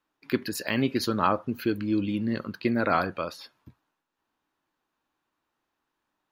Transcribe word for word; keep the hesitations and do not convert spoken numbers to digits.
Gibt es einige Sonaten für Violine und Generalbass.